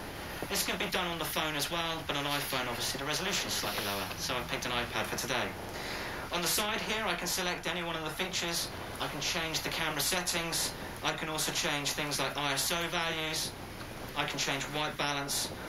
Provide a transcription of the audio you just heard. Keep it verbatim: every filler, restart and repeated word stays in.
This can be done on the phone as well, but on iPhone, obviously, the resolution is slightly lower, so I picked an iPad for today. On the side here, I can select any one of the features. I can change the camera settings. I can also change things like I S O values. I can change white balance.